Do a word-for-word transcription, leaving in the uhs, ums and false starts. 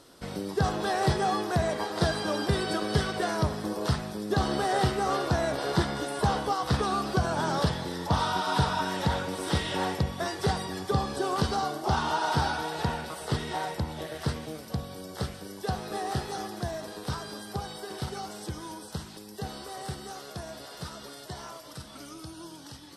Young man, young man, there's no need to feel down. Young man, young man, pick yourself off the ground. Y M C A. And just go to the Y M C A. Young man, young man, I was once in your shoes. Young man, young man, I was down with the blues.